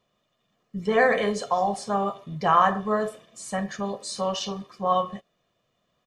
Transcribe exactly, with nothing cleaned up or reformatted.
There is also Dodworth Central Social Club.